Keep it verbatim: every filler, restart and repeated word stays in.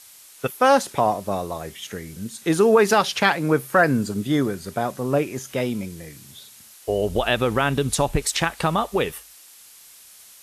The first part of our live streams is always us chatting with friends and viewers about the latest gaming news. Or whatever random topics chat come up with.